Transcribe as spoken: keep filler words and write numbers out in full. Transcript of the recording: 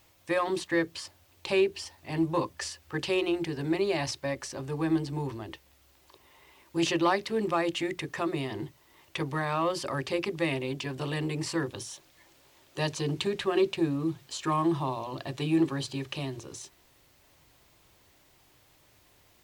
film strips, tapes, and books pertaining to the many aspects of the women's movement. We should like to invite you to come in to browse or take advantage of the lending service. That's in two twenty-two Strong Hall at the University of Kansas.